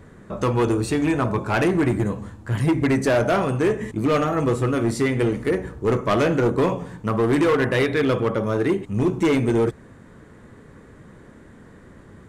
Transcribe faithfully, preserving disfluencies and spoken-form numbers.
பத்தொன்பது விஷயங்களையும் நம்ம கடைபிடிக்கணும். கடைபிடிச்சாதான் வந்து இவ்வளவு நாள் நம்ம சொன்ன விஷயங்களுக்கு ஒரு பலன் இருக்கும். நம்ம வீடியோட டைட்டில்ல போட்ட மாதிரி நூத்தி ஐம்பது வருஷம்